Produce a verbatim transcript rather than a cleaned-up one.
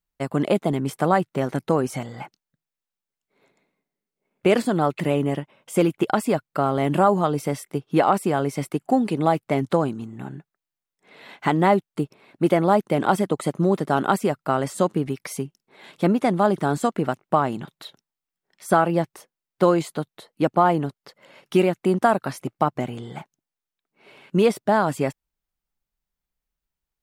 kuin etenemistä laitteelta toiselle. Personal trainer selitti asiakkaalleen rauhallisesti ja asiallisesti kunkin laitteen toiminnon. Hän näytti, miten laitteen asetukset muutetaan asiakkaalle sopiviksi ja miten valitaan sopivat painot. Sarjat, toistot ja painot kirjattiin tarkasti paperille. Mies pääasiassa